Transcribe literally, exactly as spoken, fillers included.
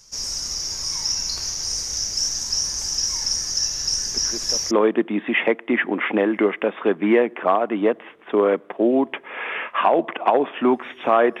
Betrifft das Leute, die sich hektisch und schnell durch das Revier gerade jetzt zur Brut Hauptausflugszeit